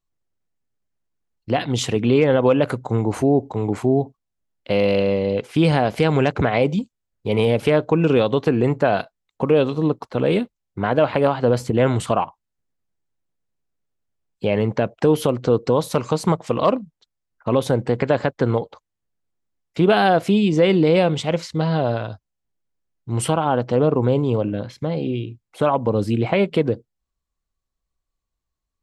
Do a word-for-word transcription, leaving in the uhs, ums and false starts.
لا مش رجلين، انا بقول لك الكونج فو الكونج فو آه، فيها فيها ملاكمة عادي. يعني هي فيها كل الرياضات اللي انت كل الرياضات القتالية، ما عدا حاجة واحدة بس اللي هي المصارعة. يعني انت بتوصل ت- توصل خصمك في الأرض، خلاص انت كده خدت النقطة. في بقى في زي اللي هي مش عارف اسمها، مصارعة على تقريبا روماني، ولا اسمها ايه، مصارعة برازيلي حاجة كده.